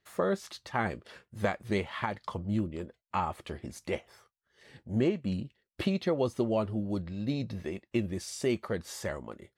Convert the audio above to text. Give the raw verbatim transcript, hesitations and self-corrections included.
first time that they had communion after his death. Maybe Peter was the one who would lead the, in this sacred ceremony.